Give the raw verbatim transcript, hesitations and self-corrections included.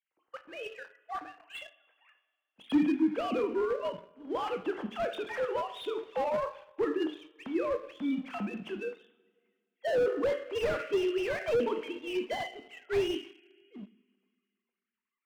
Major performance. See that we've gone over a lot of different types of hair loss so far. Where does P R P come into this? So with P R P, we are able to use that to treat